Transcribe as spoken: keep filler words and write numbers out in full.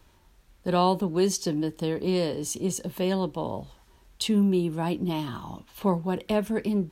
that all the wisdom that there is is available to me right now for whatever